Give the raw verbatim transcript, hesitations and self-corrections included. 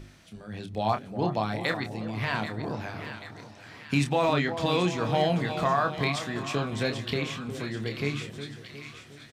customer has bought and will buy everything you have or will have. He's bought all your clothes, your home, your car, pays for your children's education and for your vacation.